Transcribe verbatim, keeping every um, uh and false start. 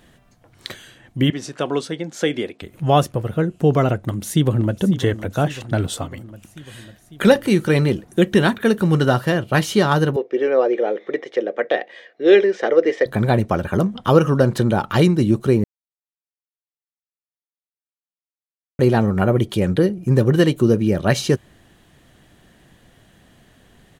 BBC தமிழோசையின் செய்தி அறிக்கை வாசிப்பவர்கள் பூபாலரட்னம் சீவகன் மற்றும் ஜெயபிரகாஷ் நல்லுசாமி. கிழக்கு யுக்ரைனில் எட்டு நாட்களுக்கு முன்னதாக ரஷ்ய ஆதரவு பிரிவினைவாதிகளால் பிடித்துச் செல்லப்பட்ட ஏழு சர்வதேச கண்காணிப்பாளர்களும் அவர்களுடன் சென்ற ஐந்து யுக்ரைன் இடையிலான நடவடிக்கை என்று இந்த விடுதலைக்கு உதவிய ரஷ்ய